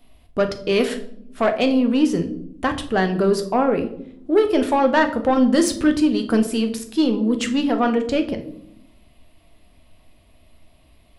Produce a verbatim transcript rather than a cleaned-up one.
But if, for any reason, that plan goes awry, we can fall back upon this prettily conceived scheme which we have undertaken.